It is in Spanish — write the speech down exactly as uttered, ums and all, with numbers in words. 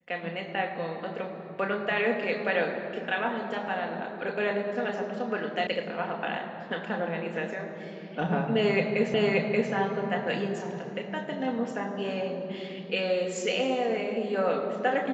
camioneta con otros voluntarios que, pero que trabajan ya para la or- organización, o sea, no son voluntarios que trabajan para, para la organización. Ajá. Me este, estaban contando, y en Santa Tecla tenemos también eh, sedes, y yo, ¿me está